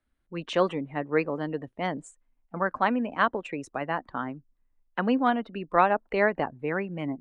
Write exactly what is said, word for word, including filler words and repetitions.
We children had wriggled under the fence and were climbing the apple trees by that time, and we wanted to be brought up there that very minute.